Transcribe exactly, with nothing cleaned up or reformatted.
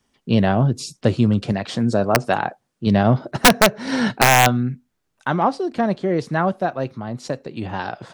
You know, it's the human connections. I love that, you know. um, I'm also kind of curious now with that like mindset that you have,